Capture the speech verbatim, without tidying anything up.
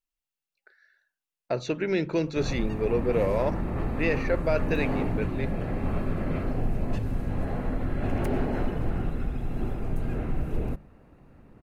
Al suo primo incontro singolo, però, riesce a battere Kimberly.